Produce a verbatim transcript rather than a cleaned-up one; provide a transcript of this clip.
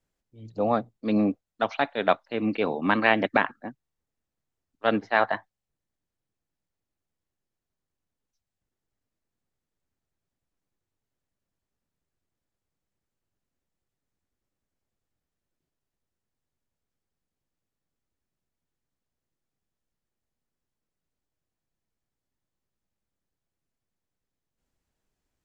Ừ, đúng rồi, mình đọc sách rồi đọc thêm kiểu manga Nhật Bản nữa. Vân thì sao ta?